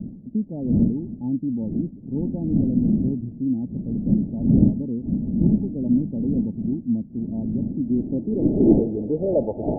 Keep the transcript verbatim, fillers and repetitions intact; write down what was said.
ಪ್ರತಿಕಾಯಗಳು, antibodies ರೋಗಾಣುಗಳನ್ನು ವಿರೋಧಿಸಿ ನಾಶಪಡಿಸಲು ಸಾಧ್ಯವಾದರೆ ಸೋಂಕುಗಳನ್ನು ತಡೆಯಬಹುದು ಮತ್ತು ಆ ವ್ಯಕ್ತಿಗೆ ಪ್ರತಿರಕ್ಷೆ ಇದೆ ಎಂದು ಹೇಳಬಹುದು.